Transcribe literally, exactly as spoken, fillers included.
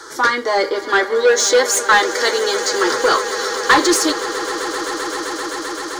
Find that if my ruler shifts, I'm cutting into my quilt. I just take